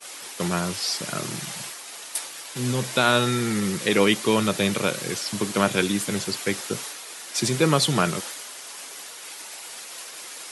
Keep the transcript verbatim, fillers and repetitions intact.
más um, no tan heroico, no tan es un poquito más realista en ese aspecto. Se siente más humano.